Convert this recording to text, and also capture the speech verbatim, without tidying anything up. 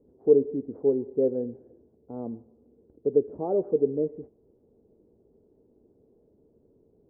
forty-two to forty-seven. Um, but the title for the message